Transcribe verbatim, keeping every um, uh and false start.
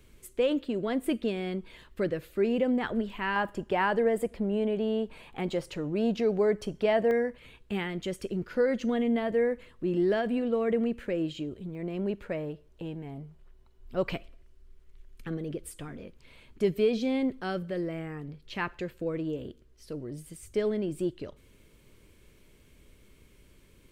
Thank you once again for the freedom that we have to gather as a community and just to read your word together and just to encourage one another. We love you, Lord, and we praise you. In your name we pray. Amen. Okay, I'm going to get started. Division of the land, chapter forty-eight. So we're still in Ezekiel.